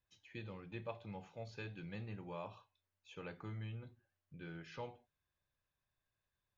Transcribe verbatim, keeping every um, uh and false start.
Située dans le département français de Maine-et-Loire, sur la commune de Champnovaz.